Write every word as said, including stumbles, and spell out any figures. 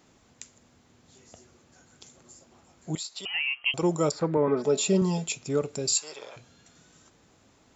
устинья подруга особого назначения четвертая серия